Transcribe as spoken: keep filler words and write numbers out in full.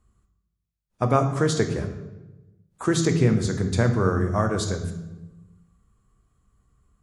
About Krista Kim. Krista Kim is a contemporary artist and